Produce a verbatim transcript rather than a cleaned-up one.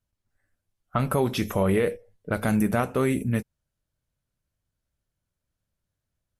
Ankaŭ ĉi-foje la kandidatoj ne